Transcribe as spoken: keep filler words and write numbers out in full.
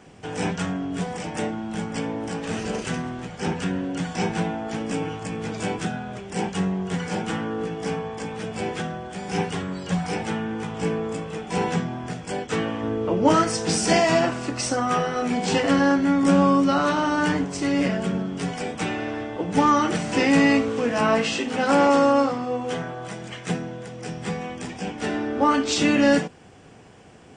Once Pacific's on the general idea. I want to think what I should know. Want you to